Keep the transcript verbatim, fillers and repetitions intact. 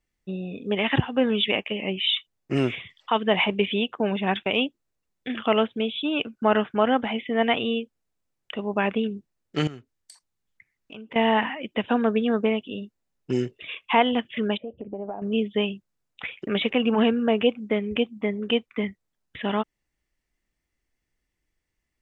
يعني من الاخر الحب مش بياكل عيش. امم. هفضل احب فيك ومش عارفه ايه. خلاص ماشي. مره في مره بحس ان انا ايه. طب وبعدين؟ امم. انت التفاهم ما بيني وما بينك ايه؟ امم. هل في المشاكل بنبقى عاملين ازاي؟ المشاكل دي مهمه جدا جدا جدا بصراحه.